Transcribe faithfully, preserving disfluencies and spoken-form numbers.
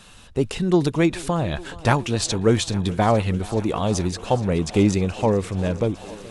They kindled a great fire, doubtless to roast and devour him before the eyes of his comrades gazing in horror from their boat.